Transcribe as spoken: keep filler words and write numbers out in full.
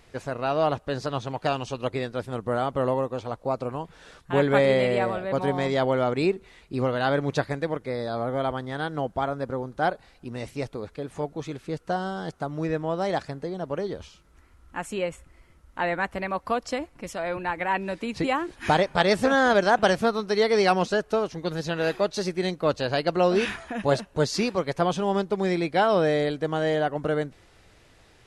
cerrado. A las pensas nos hemos quedado nosotros aquí dentro haciendo el programa, pero luego creo que es a las cuatro, ¿no? Vuelve, a las cuatro y media, cuatro y media vuelve a abrir y volverá a haber mucha gente porque a lo largo de la mañana no paran de preguntar. Y me decías tú, es que el Focus y el Fiesta están muy de moda y la gente viene a por ellos. Así es. Además tenemos coches, que eso es una gran noticia. Sí. Pare- parece una verdad, parece una tontería que digamos esto, es un concesionario de coches y tienen coches, hay que aplaudir. Pues, pues sí, porque estamos en un momento muy delicado del tema de la compra y venta